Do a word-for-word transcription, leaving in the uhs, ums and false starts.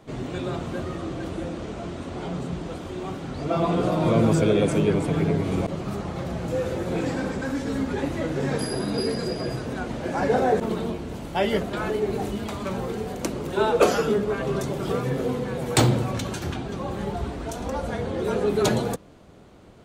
اللهم صل على سيدنا محمد. आइए